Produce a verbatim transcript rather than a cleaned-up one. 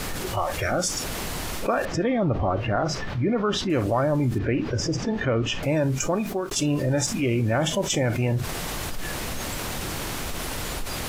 podcast. But today on the podcast, University of Wyoming debate assistant coach and twenty fourteen N S D A national champion